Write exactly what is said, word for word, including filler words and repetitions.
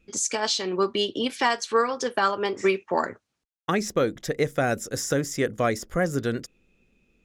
discussion will be I F A D's Rural Development Report. I spoke to I F A D's Associate Vice President,